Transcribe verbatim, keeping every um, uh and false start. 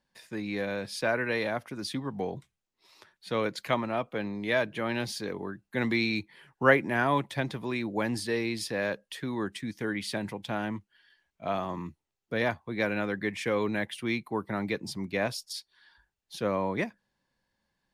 the uh, Saturday after the Super Bowl. So it's coming up, and yeah, join us. We're going to be right now tentatively Wednesdays at two or two thirty Central Time. Um, but yeah, we got another good show next week, working on getting some guests. So yeah.